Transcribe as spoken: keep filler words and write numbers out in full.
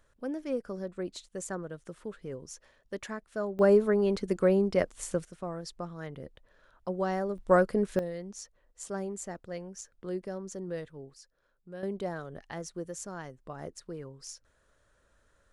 When the vehicle had reached the summit of the foothills, the track fell wavering into the green depths of the forest behind it, a wail of broken ferns, slain saplings, bluegums and myrtles, mown down as with a scythe by its wheels.